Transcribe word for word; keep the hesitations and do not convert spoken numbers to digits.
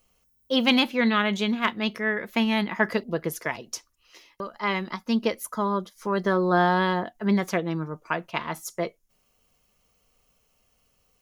Even if you're not a Jen Hatmaker fan, her cookbook is great. Um, I think it's called For the Love. I mean, that's her name of her podcast, but